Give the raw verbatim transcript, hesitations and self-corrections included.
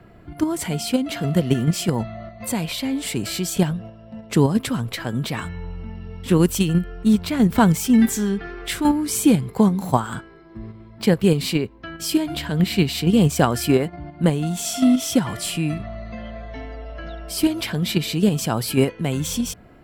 多彩宣城的灵秀在山水诗乡茁壮成长，如今已绽放新姿，出现光华。这便是宣城市实验小学梅溪校区。宣城市实验小学梅溪